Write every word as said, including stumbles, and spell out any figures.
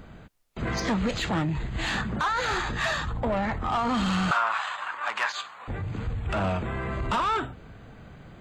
So which one? Ah! Or oh? Uh, I guess... Uh... Ah!